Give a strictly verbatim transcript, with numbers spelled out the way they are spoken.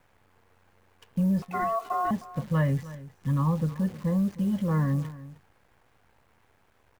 He was ready to miss the place and all the good things he had learned.